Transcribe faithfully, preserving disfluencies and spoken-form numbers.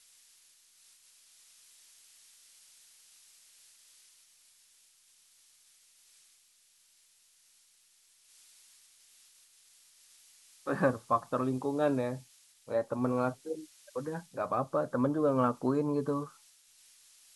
Bener, faktor lingkungan ya. Kayak temen ngelakuin, ya udah nggak apa-apa. Temen juga ngelakuin gitu.